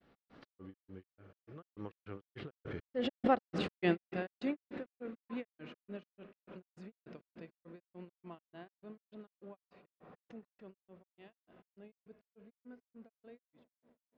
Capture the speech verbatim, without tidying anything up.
No i może być lepiej. Ja się bardzo święte. Dzięki temu, że wiemy, że pewne rzeczy, nazwijmy to w tej chwili, są normalne, wiemy, że nam ułatwia funkcjonowanie, no i jakby to wiemy, co dalej robić.